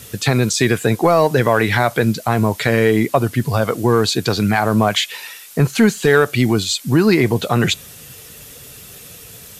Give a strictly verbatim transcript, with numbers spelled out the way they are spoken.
the tendency to think, well, they've already happened. I'm okay. Other people have it worse. It doesn't matter much. And through therapy was really able to understand